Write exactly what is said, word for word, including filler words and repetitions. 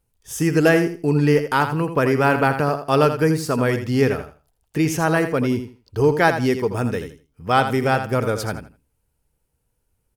सिदलाई उनले आफ्नो परिवारबाट अलग्गै समय दिएर त्रिसालाई पनि धोका दिएको भन्दै वादविवाद गर्दछन्।